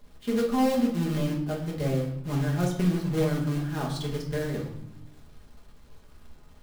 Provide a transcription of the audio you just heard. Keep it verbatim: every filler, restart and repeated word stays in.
She recalled the evening of the day when her husband was borne from the house to his burial.